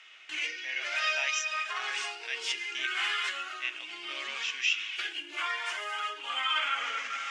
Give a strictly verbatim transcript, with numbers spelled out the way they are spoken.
caramelized behind onion dip, and Otoro Sushi.